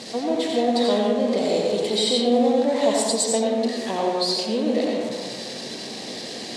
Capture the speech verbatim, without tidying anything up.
so much more time in the day because she no longer has to spend hours commuting.